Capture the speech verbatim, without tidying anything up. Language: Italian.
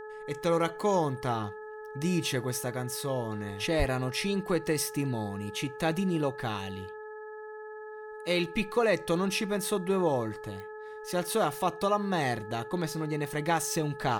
e te lo racconta. Dice questa canzone: c'erano cinque testimoni, cittadini locali, e il piccoletto non ci pensò due volte. Si alzò e ha fatto la merda come se non gliene fregasse un cazzo.